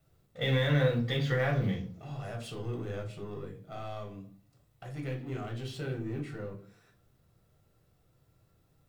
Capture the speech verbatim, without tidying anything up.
Hey man, and thanks for having me. Oh, absolutely, absolutely. Um, I think I, you know, I just said in the intro,